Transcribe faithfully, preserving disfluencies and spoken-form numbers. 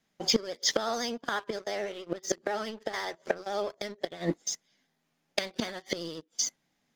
to its falling popularity was the growing fad for low impedance antenna feeds.